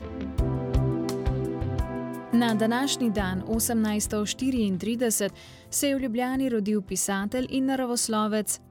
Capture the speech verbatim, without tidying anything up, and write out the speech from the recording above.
Na današnji dan, osemnajststo štiriintrideset, se je v Ljubljani rodil pisatelj in naravoslovec